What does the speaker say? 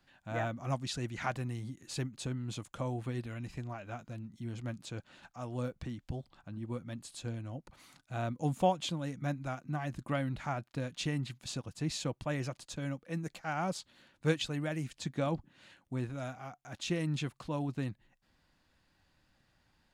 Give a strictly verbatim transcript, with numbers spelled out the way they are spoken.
Um, yeah. And obviously, if you had any symptoms of COVID or anything like that, then you was meant to alert people and you weren't meant to turn up. Um, unfortunately, it meant that neither ground had uh, changing facilities, so players had to turn up in the cars, virtually ready to go, with uh, a change of clothing